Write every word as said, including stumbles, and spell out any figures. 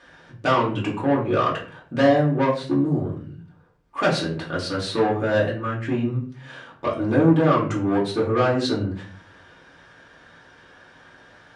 Down to the courtyard, there was the moon, crescent as I saw her in my dream, but low down towards the horizon,